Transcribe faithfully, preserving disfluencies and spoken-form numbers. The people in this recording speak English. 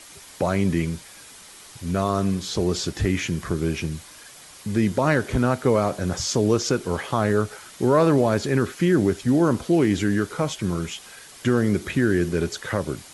binding non-solicitation provision. The buyer cannot go out and solicit or hire or otherwise interfere with your employees or your customers during the period that it's covered.